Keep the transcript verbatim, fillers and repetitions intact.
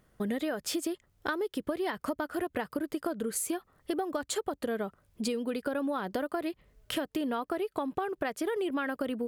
ମନରେ ଅଛି ଯେ ଆମେ କିପରି ଆଖପାଖର ପ୍ରାକୃତିକ ଦୃଶ୍ୟ ଏବଂ ଗଛପତ୍ରର, ଯେଉଁଗୁଡ଼ିକର ମୁଁ ଆଦର କରେ, କ୍ଷତି ନ କରି କମ୍ପାଉଣ୍ଡ ପ୍ରାଚୀର ନିର୍ମାଣ କରିବୁ।